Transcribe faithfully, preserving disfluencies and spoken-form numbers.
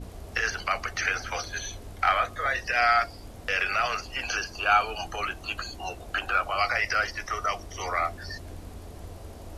eZimbabwe Defence Forces avakaita renounce interest yavo mupolitics mukupindira kwavakaita vachitoda kudzora